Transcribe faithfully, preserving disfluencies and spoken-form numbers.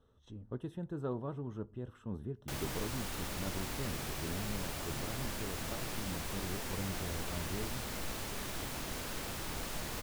Ojciec Święty zauważył, że pierwszą z wielkich dobrodziejstw jest nawrócenie, wydzielenie jako branie się otwartym na serio orędzia Ewangelii